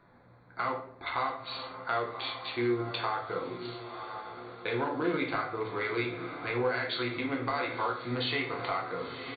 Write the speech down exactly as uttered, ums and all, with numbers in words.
Out pops out two tacos. They weren't really tacos, really. They were actually human body parts in the shape of tacos.